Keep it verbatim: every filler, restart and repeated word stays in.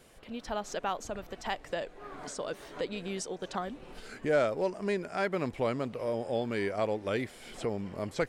Can you tell us about some of the tech that sort of that you use all the time? Yeah, well, I mean, I've been in employment all, all my adult life, so I'm, I'm